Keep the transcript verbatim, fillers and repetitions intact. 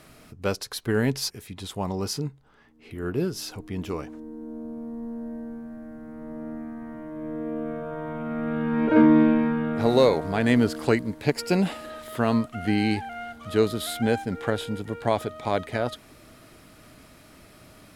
the best experience. If you just want to listen, here it is. Hope you enjoy. Hello, my name is Clayton Pixton from the Joseph Smith Impressions of a Prophet podcast.